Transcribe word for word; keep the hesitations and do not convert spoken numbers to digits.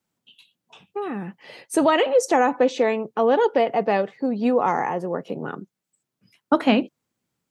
Yeah. So why don't you start off by sharing a little bit about who you are as a working mom? Okay.